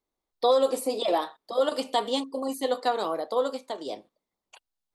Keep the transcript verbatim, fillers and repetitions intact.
Todo lo que se lleva, todo lo que está bien, como dicen los cabros ahora, todo lo que está bien.